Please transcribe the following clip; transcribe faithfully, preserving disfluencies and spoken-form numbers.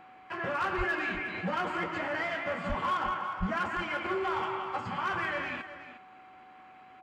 रावी नबी वासे चेहरे पर सुहा या सैयदुल्लाह अस्हाब नबी